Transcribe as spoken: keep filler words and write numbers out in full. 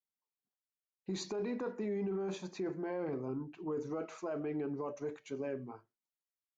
He studied at the University of Maryland with Rudd Fleming and Roderick Jellema.